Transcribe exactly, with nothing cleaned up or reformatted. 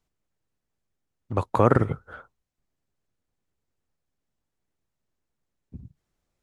بكر.